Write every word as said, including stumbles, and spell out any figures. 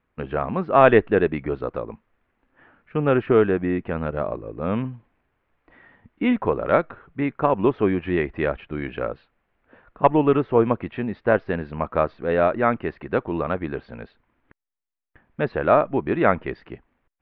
kullanacağımız aletlere bir göz atalım. Şunları şöyle bir kenara alalım. İlk olarak bir kablo soyucuya ihtiyaç duyacağız. Kabloları soymak için isterseniz makas veya yan keski de kullanabilirsiniz. Mesela bu bir yan keski.